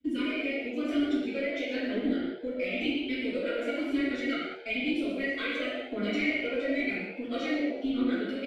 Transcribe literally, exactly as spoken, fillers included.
Zaten ufaktan ठिकाणी चेतन राहू ना पूण एडिटिंग हें फोटोग्राफर्साकूच जाय अशें ना. एडिटिंग सॉफ्टवेअर्स आयज काल कोणाचेय प्रवचन मेळटा पूण अशें न्हू की हांव तातूंतल्यो